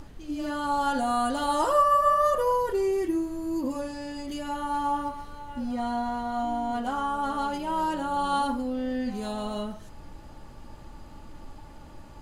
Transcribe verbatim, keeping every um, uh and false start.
Ja la la du di du hul ja ja la ja la hul ja.